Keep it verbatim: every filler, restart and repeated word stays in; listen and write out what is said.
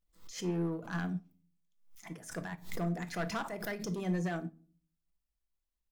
to, um, I guess, go back, going back to our topic, right, to be in the zone.